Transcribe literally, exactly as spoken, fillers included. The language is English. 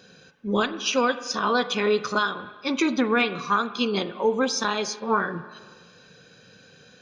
One short, solitary clown entered the ring honking an oversized horn.